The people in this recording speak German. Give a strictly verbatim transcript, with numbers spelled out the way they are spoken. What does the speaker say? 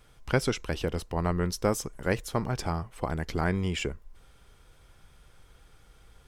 Pressesprecher des Bonner Münsters rechts vom Altar vor einer kleinen Nische.